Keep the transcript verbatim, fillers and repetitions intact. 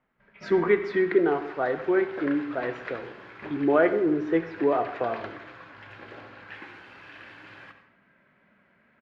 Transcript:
Suche Züge nach Freiburg im Breisgau, die morgen um sechs Uhr abfahren.